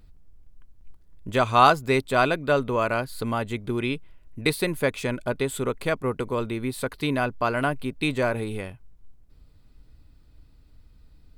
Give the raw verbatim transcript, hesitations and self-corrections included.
ਜਹਾਜ਼ ਦੇ ਚਾਲਕ ਦਲ ਦੁਆਰਾ ਸਮਾਜਿਕ ਦੂਰੀ, ਡਿਸਇੰਫੈਕਸ਼ਨ ਅਤੇ ਸੁਰੱਖਿਆ ਪ੍ਰੋਟੋਕਾਲ ਦੀ ਵੀ ਸਖ਼ਤੀ ਨਾਲ ਪਾਲਣਾ ਕੀਤੀ ਜਾ ਰਹੀ ਹੈ।